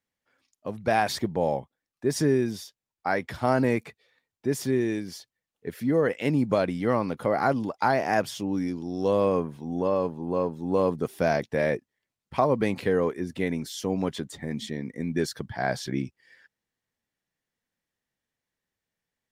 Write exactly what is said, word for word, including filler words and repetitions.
of basketball. This is iconic. This is, if you're anybody, you're on the cover. I, I absolutely love, love, love, love the fact that Paolo Banchero is getting so much attention in this capacity.